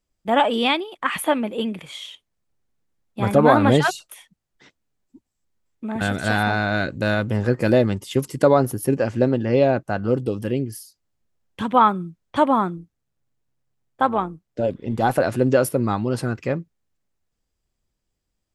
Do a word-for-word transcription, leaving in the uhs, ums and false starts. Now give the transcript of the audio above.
ده رأيي يعني احسن من الانجليش. ما يعني طبعا مهما ماشي. شط ما أنا شفتش افلام. أنا ده من غير كلام، انت شفتي طبعا سلسلة افلام اللي هي بتاع لورد اوف ذا رينجز. طبعا طبعا طبعا. طيب انت عارفة الافلام دي اصلا معمولة سنة كام؟